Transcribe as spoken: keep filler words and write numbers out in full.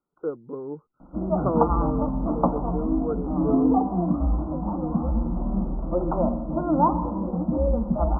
to boo. Codename nigga do what it do. What is that?